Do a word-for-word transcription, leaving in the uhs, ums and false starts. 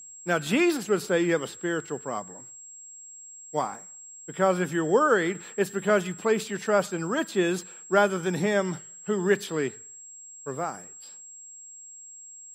Now, Jesus would say you have a spiritual problem. Why? Because if you're worried, it's because you place your trust in riches rather than him who richly provides.